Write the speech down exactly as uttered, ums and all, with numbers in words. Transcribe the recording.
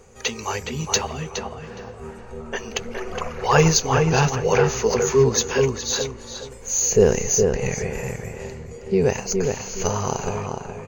My knee tied, and, and why is my bath water full of rose petals? Silly superior, you ask far.